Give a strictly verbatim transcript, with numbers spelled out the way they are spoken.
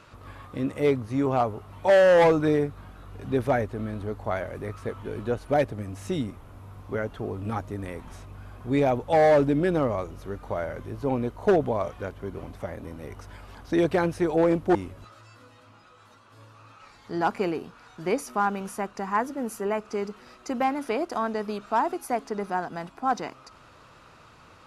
In eggs you have all the, the vitamins required, except just vitamin C, we are told, not in eggs. We have all the minerals required. It's only cobalt that we don't find in eggs. So you can see how important. Luckily, this farming sector has been selected to benefit under the Private Sector Development Project.